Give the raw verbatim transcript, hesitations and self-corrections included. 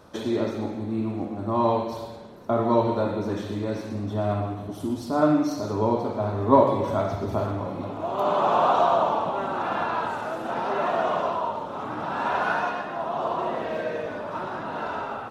از مؤمنین و مؤمنات، ارواح در گذشته از این جمع خصوصا صلوات قراری ختم بفرمایید.